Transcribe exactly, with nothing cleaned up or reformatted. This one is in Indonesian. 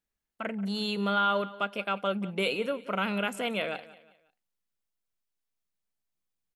pergi melaut pakai kapal gede gitu pernah ngerasain nggak Kak?